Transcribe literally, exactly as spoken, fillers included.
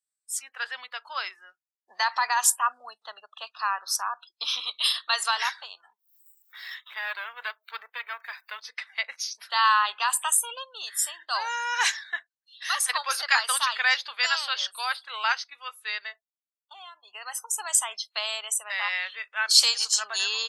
Sim, trazer muita coisa? Dá pra gastar muito, amiga, porque é caro, sabe? Mas vale a pena. Caramba, dá pra poder pegar o cartão de crédito. Dá, e gastar sem limite, sem dó. Ah, mas aí como depois você o cartão vai de crédito vem nas suas costas e lasca em você, né? É, amiga, mas como você vai sair de férias, você vai é, estar amiga, cheio de dinheiro.